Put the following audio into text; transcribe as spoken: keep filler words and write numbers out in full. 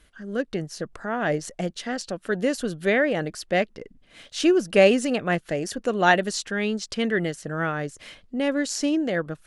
I looked in surprise at Chastel, for this was very unexpected. She was gazing at my face with the light of a strange tenderness in her eyes, never seen there before.